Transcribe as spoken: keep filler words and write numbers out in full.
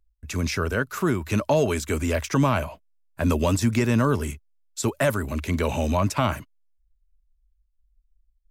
to ensure their crew can always go the extra mile, and the ones who get in early so everyone can go home on time.